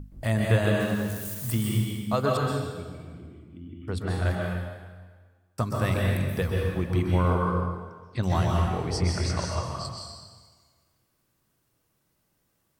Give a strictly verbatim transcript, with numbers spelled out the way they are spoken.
And then the other prismatic, something that would be more in line with what we see in our cell phones.